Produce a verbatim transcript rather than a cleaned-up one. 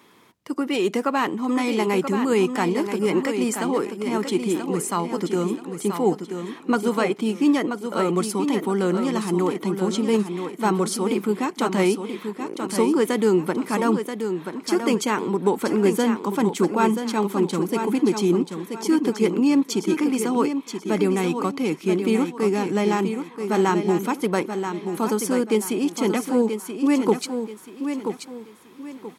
Thưa quý vị, thưa các bạn, hôm nay là ngày thứ mười cả nước thực hiện cách ly xã hội theo chỉ thị mười sáu của Thủ tướng Chính phủ. Mặc dù vậy thì ghi nhận ở một số thành phố lớn như là Hà Nội, Thành phố Hồ Chí Minh và một số địa phương khác cho thấy số người ra đường vẫn khá đông. Trước tình trạng một bộ phận người dân có phần chủ quan trong phòng chống dịch covid mười chín, chưa thực hiện nghiêm chỉ thị cách ly xã hội và điều này có thể khiến virus gây ra lây lan và làm bùng phát dịch bệnh. Phó giáo sư tiến sĩ Trần Đắc Phu, nguyên cục nguyên cục